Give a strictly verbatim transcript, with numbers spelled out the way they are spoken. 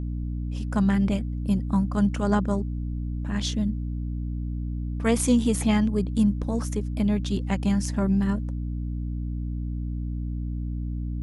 he commanded in uncontrollable passion, pressing his hand with impulsive energy against her mouth.